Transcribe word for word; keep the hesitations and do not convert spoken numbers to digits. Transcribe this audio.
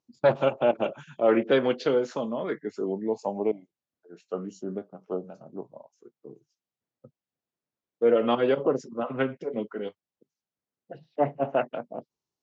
Ahorita hay mucho eso, ¿no? De que según los hombres están diciendo que no pueden ganar los dos y todo eso. Pero no, yo personalmente no creo.